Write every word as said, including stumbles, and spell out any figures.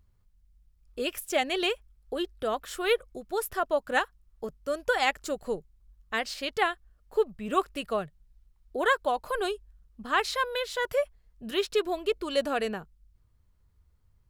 X চ্যানেলে ওই টক শোয়ের উপস্থাপকরা অত্যন্ত একচোখো আর সেটা খুব বিরক্তিকর। ওরা কখনোই ভারসাম্যের সাথে দৃষ্টিভঙ্গি তুলে ধরে না।